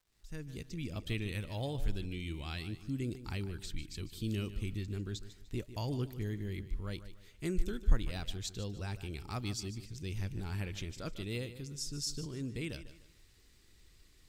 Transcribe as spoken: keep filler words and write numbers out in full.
have yet to be updated at all for the new U I, including iWork Suite, so Keynote, Pages, Numbers, they all look very, very bright. And third-party apps are still lacking, obviously, because they have not had a chance to update it yet, because this is still in beta.